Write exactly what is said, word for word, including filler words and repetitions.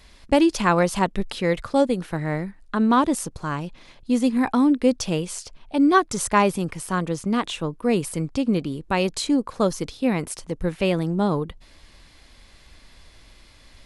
Betty Towers had procured clothing for her, a modest supply, using her own good taste and not disguising Cassandra's natural grace and dignity by a too close adherence to the prevailing mode.